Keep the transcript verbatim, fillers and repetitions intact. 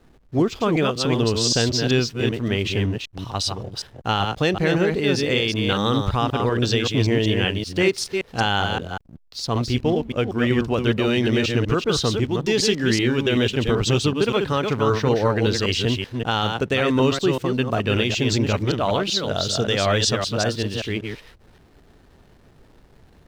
We're talking about some of the most sensitive information possible. Uh, Planned Parenthood is a non-profit organization here in the United States. Uh, some people agree with what they're doing, their mission and purpose. Some people disagree with their mission and purpose. So it's a bit of a controversial organization, uh, but they are mostly funded by donations and government dollars, uh, so they are a subsidized industry.